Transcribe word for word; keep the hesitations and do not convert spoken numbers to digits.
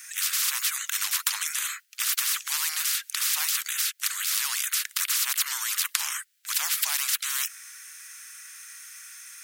is essential in overcoming them. It's this willingness, decisiveness, and resilience that sets Marines apart. With our fighting spirit,